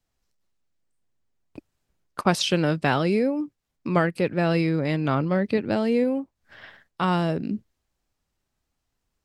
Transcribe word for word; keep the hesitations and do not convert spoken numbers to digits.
question of value, market value and non-market value. Um,